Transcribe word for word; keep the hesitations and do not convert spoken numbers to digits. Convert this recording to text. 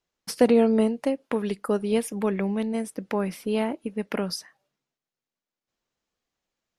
Posteriormente publicó diez volúmenes de poesía y de prosa.